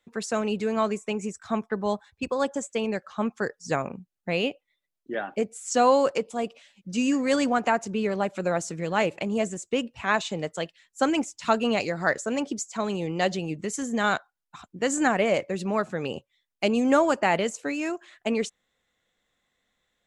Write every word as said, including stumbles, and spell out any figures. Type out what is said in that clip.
for Sony, doing all these things. He's comfortable. People like to stay in their comfort zone, right? Yeah. It's so, it's like, do you really want that to be your life for the rest of your life? And he has this big passion that's like, something's tugging at your heart. Something keeps telling you, nudging you, this is not, this is not it. There's more for me. And you know what that is for you. And you're